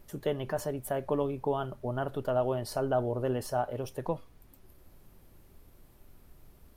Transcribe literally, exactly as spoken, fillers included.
zuten nekazaritza ekologikoan onartuta dagoen salda bordelesa erosteko?